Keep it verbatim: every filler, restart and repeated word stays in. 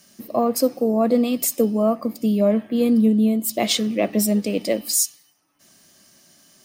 It also coordinates the work of the European Union Special Representatives.